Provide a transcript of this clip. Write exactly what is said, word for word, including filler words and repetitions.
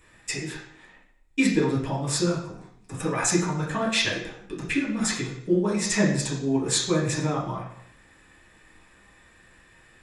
is built upon the circle, the thoracic on the kite shape, but the pure masculine always tends toward a squareness of outline.